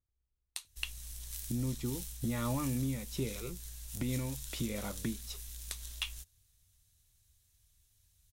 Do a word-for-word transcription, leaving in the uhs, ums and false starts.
nucu nyawang mia acel bino pyera abic.